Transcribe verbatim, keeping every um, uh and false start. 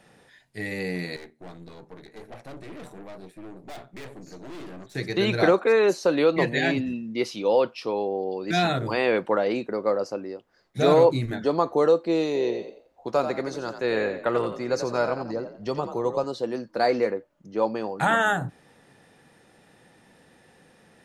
Eh, cuando, porque es bastante viejo el Battlefield uno. Va, viejo entre comillas, no sé qué Sí, tendrá. creo que salió en Siete años. dos mil dieciocho, Claro, diecinueve, por ahí creo que habrá salido. claro, Yo, y me yo me acuerdo que, justamente que mencionaste Call of Duty y la Segunda Guerra Mundial, yo me acuerdo cuando salió el tráiler, yo me volví. Ah,